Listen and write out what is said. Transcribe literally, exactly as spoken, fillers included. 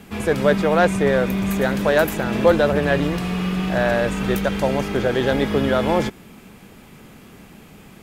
Cette voiture-là, c'est incroyable, c'est un bol d'adrénaline. Euh, c'est des performances que j'avais jamais connues avant.